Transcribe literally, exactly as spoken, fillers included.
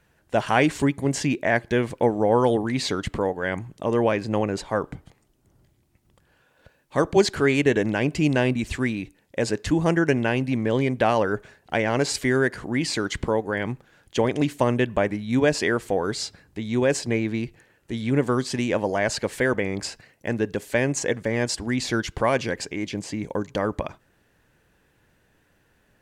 the High Frequency Active Auroral Research Program, otherwise known as HAARP. HAARP was created in nineteen ninety-three as a two hundred ninety million dollars ionospheric research program jointly funded by the U S Air Force, the U S Navy, the University of Alaska Fairbanks, and the Defense Advanced Research Projects Agency, or DARPA.